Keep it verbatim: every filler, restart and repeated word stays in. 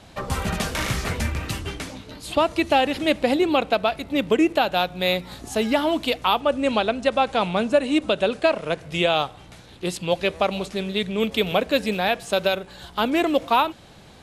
स्वात की तारीख में पहली मर्तबा इतनी बड़ी तादाद में सयाहों की आमद ने मलमजबा का मंजर ही बदल कर रख दिया। इस मौके पर मुस्लिम लीग नून के मरकजी नायब सदर अमीर मुकाम